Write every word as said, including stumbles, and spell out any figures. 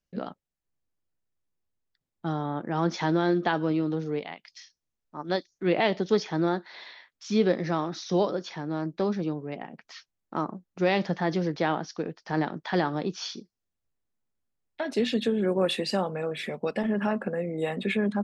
这个，呃，然后前端大部分用都是 React 啊，那 React 做前端，基本上所有的前端都是用 React 啊 ，React 它就是 JavaScript， 它两它两个一起。那即使就是如果学校没有学过，但是他可能语言就是他